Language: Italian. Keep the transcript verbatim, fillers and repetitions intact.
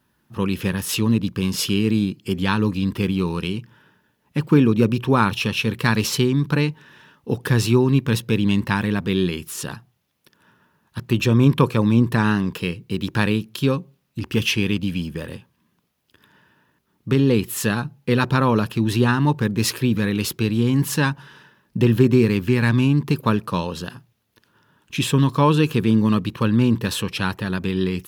proliferazione di pensieri e dialoghi interiori, è quello di abituarci a cercare sempre occasioni per sperimentare la bellezza, atteggiamento che aumenta anche, e di parecchio, il piacere di vivere. Bellezza è la parola che usiamo per descrivere l'esperienza del vedere veramente qualcosa. Ci sono cose che vengono abitualmente associate alla bellezza,